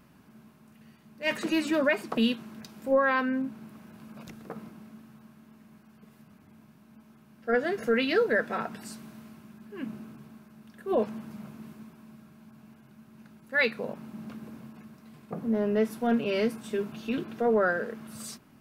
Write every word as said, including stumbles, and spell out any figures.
It actually gives you a recipe for um frozen fruity yogurt pops. Hmm. Cool. Very cool. And then this one is too cute for words.